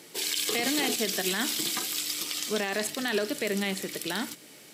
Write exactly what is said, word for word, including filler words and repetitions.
பெருங்காயம் சேர்த்துடலாம். ஒரு அரை ஸ்பூன் அளவுக்கு பெருங்காயம் சேர்த்துக்கலாம்.